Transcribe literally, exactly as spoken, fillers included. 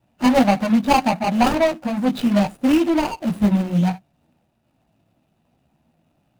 aveva cominciato a parlare con vocina stridula e femminile.